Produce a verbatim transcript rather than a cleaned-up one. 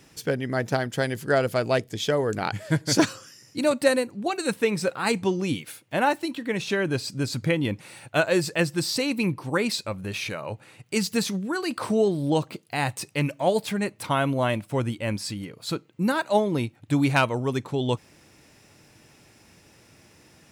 spending my time trying to figure out if I like the show or not. So, you know, Denon, one of the things that I believe, and I think you're going to share this this opinion, uh, as, as the saving grace of this show, is this really cool look at an alternate timeline for the M C U. So not only do we have a really cool look